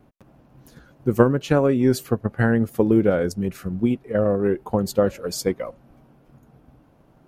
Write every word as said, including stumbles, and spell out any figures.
The vermicelli used for preparing faluda is made from wheat, arrowroot, cornstarch or sago.